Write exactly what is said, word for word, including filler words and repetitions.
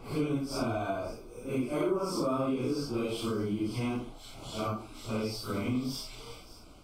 couldn't, uh, like, every once in a while you get this glitch where you can't jump place frames,